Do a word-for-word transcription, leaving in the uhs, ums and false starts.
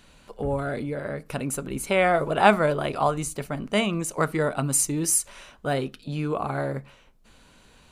or you're cutting somebody's hair or whatever, like all these different things. Or if you're a masseuse, like you are